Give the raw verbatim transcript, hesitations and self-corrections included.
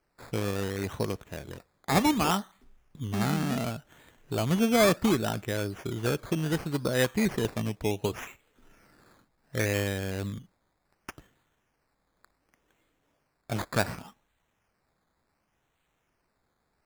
יכולות כאלה. אממה, מה... למה זה בעייתי? כי אז זה התחיל מזה שזה בעייתי שיש לנו פה ראש. אז ככה.